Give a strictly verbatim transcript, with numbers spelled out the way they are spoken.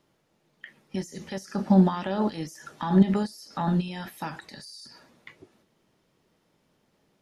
His episcopal motto is "Omnibus Omnia Factus".